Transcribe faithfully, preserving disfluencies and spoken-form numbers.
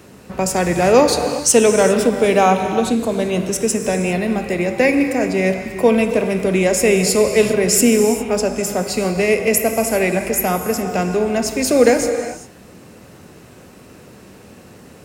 Pasarela dos, se lograron superar los inconvenientes que se tenían en materia técnica. Ayer con la interventoría se hizo el recibo a satisfacción de esta pasarela que estaba presentando unas fisuras.